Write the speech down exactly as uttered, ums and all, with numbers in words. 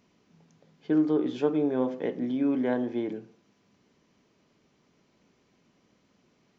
Hildur is dropping me off at Lew Lian Vale